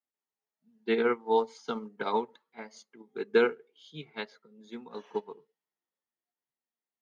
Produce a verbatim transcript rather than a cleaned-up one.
There was some doubt as to whether he has consumed alcohol.